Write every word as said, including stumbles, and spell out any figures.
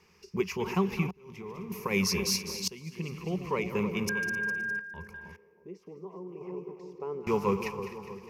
which will help you build your own phrases so you can incorporate them into your dialogue. This will not only help expand your vocabulary,